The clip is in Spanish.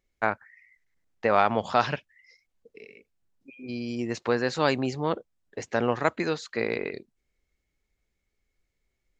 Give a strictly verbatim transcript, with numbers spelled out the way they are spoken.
te va a mojar. eh, Y después de eso, ahí mismo están los rápidos que